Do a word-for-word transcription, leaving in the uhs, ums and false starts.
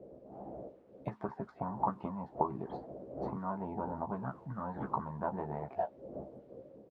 Esta sección contiene spoilers. Si no ha leído la novela, no es recomendable leerla.